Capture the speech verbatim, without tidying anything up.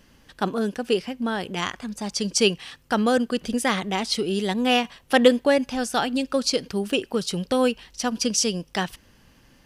Cảm ơn các vị khách mời đã tham gia chương trình. Cảm ơn quý thính giả đã chú ý lắng nghe và đừng quên theo dõi những câu chuyện thú vị của chúng tôi trong chương trình Cà phê